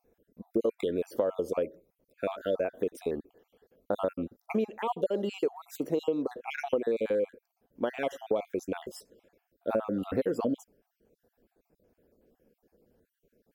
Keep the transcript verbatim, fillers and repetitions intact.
broken as far as like how, how that fits in. Um, I mean, Al Bundy, it works with him, but I don't want to. My actual wife is nice. Um, her hair's almost.